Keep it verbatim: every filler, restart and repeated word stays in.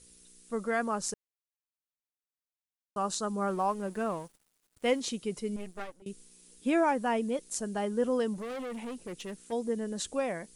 for Grandma saw somewhere long ago. Then she continued brightly, "Here are thy mitts and thy little embroidered handkerchief folded in a square.